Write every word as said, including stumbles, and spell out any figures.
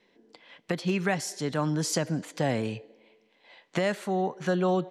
But he rested on the seventh day. Therefore the Lord